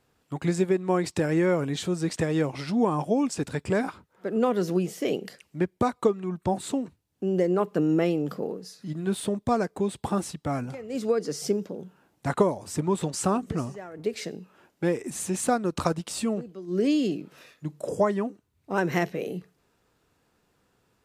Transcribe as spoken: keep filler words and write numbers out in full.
Donc les événements extérieurs et les choses extérieures jouent un rôle, c'est très clair. But not as we think. Mais pas comme nous le pensons. They're not the main cause. Ils ne sont pas la cause principale. Again, these words are simple. D'accord, ces mots sont simples. This is our addiction. Mais c'est ça notre addiction. We believe. Nous croyons. I'm happy.